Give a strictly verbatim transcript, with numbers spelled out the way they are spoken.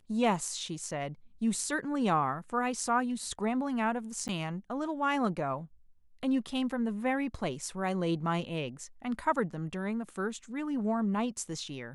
Yes, she said, you certainly are, for I saw you scrambling out of the sand a little while ago. And you came from the very place where I laid my eggs and covered them during the first really warm nights this year.